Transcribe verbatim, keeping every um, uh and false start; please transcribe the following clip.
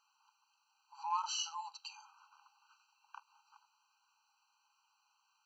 в маршрутке.